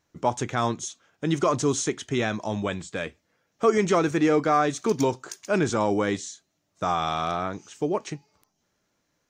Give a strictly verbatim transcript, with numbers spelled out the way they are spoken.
bot accounts, and you've got until six p m on Wednesday. Hope you enjoyed the video, guys. Good luck, and as always, thanks for watching.